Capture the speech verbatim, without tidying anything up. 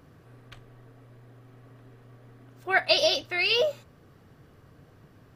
four eight eight three?